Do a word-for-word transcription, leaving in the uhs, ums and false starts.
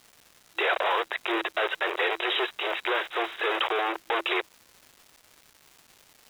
Der Ort gilt als ein ländliches Dienstleistungszentrum und lebt